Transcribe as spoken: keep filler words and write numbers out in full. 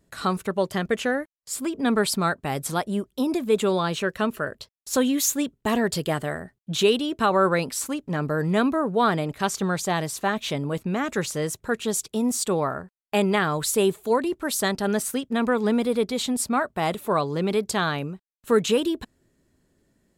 Comfortable temperature? Sleep Number Smart Beds let you individualize your comfort, so you sleep better together. J D Power ranks Sleep Number number one in customer satisfaction with mattresses purchased in-store. And now, save forty percent on the Sleep Number Limited Edition Smart Bed for a limited time. For J D